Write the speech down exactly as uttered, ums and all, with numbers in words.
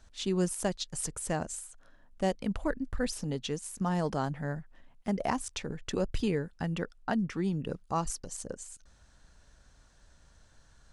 She was such a success that important personages smiled on her and asked her to appear under undreamed-of auspices.